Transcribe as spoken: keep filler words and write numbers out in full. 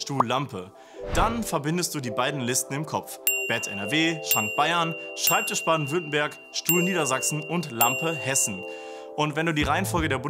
Stuhl Lampe. Dann verbindest du die beiden Listen im Kopf. Bett N R W, Schrank Bayern, Schreibtisch Baden-Württemberg, Stuhl Niedersachsen und Lampe Hessen. Und wenn du die Reihenfolge der Bundes